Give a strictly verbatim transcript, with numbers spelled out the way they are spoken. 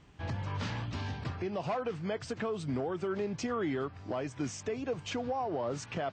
In the heart of Mexico's northern interior lies the state of Chihuahua's capital.